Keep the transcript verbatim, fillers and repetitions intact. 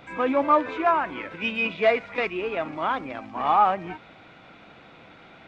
Твое молчание. Приезжай скорее, Маня, Маня.